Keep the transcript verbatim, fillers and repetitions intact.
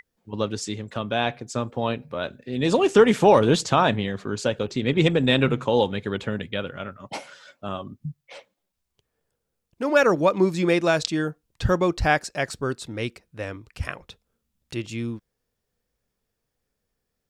Would love to see him come back at some point, but and he's only thirty-four. There's time here for Psycho T. Maybe him and Nando De Colo make a return together. I don't know. Um, no matter what moves you made last year, TurboTax experts make them count. Did you